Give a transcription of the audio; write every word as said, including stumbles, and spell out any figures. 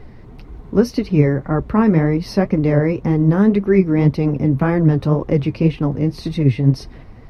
Listed here are primary, secondary, and non-degree granting environmental educational institutions